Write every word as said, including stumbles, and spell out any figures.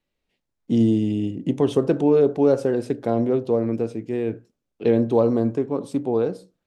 Y, y por suerte pude, pude hacer ese cambio actualmente, así que eventualmente, cu- si podés,